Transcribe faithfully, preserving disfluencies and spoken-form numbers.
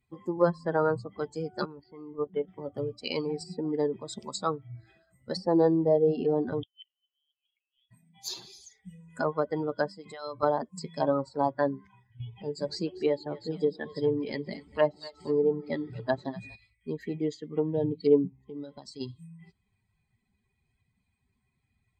Petugas serangan Sokoce Hitam mesin bordir kuota W C N sembilan nol. Pesanan dari Iwan Audi, Kabupaten Bekasi, Jawa Barat, Cikarang Selatan. Transaksi via Shopee jasa kirim di Ente Express, mengirimkan perkasa. Ini video sebelum dan dikirim. Terima kasih.